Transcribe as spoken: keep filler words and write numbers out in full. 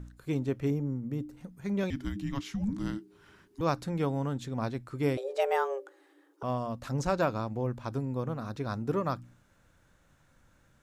그게 이제 배임 및 횡령이 되기가 쉬운데 그 같은 경우는 지금 아직 그게 이재명 어, 당사자가 뭘 받은 거는 아직 안 드러났.